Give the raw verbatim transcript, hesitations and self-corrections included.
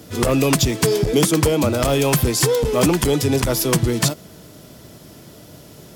Random chick, me some bear man, I iron face. Now I'm twenty in this castle bridge.